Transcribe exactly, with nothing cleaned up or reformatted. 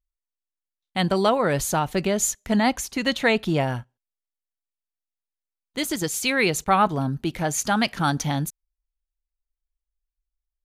and the lower esophagus connects to the trachea. This is a serious problem because stomach contents